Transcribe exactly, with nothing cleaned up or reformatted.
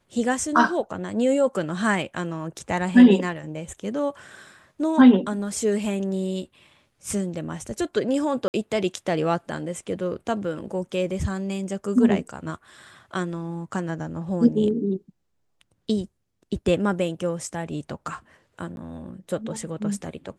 東のあ、方かな、ニューヨークの、はい、あの、北ら辺にはい、なるんですけど、の、はい、あの周辺に住んでました。ちょっと日本と行ったり来たりはあったんですけど、多分合計でさんねん弱ぐはい。らいかな。あの、カナダの方うんにうんい、いて、まあ勉強したりとか、あの、ちょっと仕事しうんたりと